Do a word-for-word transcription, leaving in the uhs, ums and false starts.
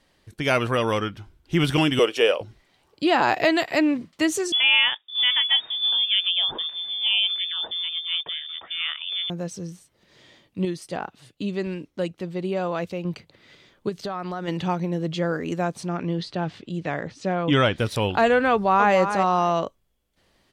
The guy was railroaded. He was going to go to jail. Yeah, and and this is... This is new stuff. Even, like, the video, I think, with Don Lemon talking to the jury, that's not new stuff either. So you're right, that's old. I don't know why, why? it's all...